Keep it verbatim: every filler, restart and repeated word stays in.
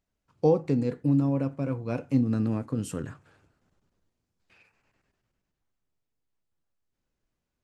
o tener una hora para jugar en una nueva consola.